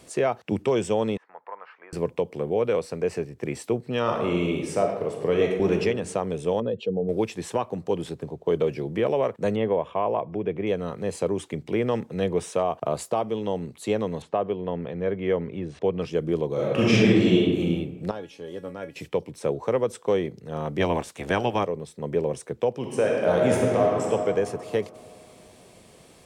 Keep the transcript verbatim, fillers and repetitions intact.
U toj zoni smo pronašli izvor tople vode, osamdeset tri stupnja, i sad kroz projekt uređenja same zone ćemo omogućiti svakom poduzetniku koji dođe u Bjelovar da njegova hala bude grijana ne sa ruskim plinom, nego sa stabilnom, cijenovno stabilnom energijom iz podnožja Bilogoja. Tu će biti i najveće, jedna od najvećih toplica u Hrvatskoj, Bjelovarski velovar, odnosno Bjelovarske toplice, isto tako sto pedeset hektara